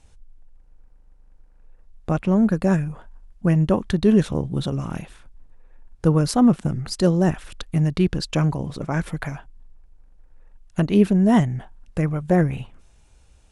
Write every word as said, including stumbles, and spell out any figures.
But long ago, when Doctor Dolittle was alive, there were some of them still left in the deepest jungles of Africa. And even then they were very,